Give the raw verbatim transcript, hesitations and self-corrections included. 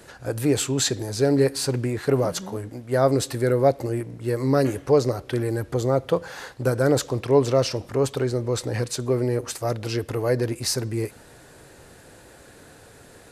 dvije susjedne zemlje, Srbiji i Hrvatskoj. Javnosti vjerovatno je manje poznato ili nepoznato da danas kontrolu zračnog prostora iznad Bosne i Hercegovine u stvari drže provajderi i Srbije